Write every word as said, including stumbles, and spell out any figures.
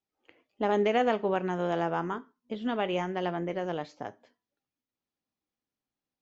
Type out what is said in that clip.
La bandera del governador d'Alabama és una variant de la bandera de l'estat.